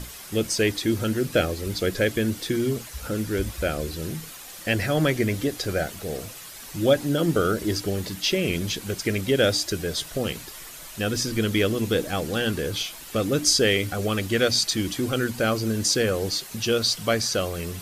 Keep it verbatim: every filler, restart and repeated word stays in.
let's say two hundred thousand. So I type in two hundred thousand. And how am I going to get to that goal? What number is going to change that's going to get us to this point? Now this is going to be a little bit outlandish, but let's say I want to get us to two hundred thousand in sales just by selling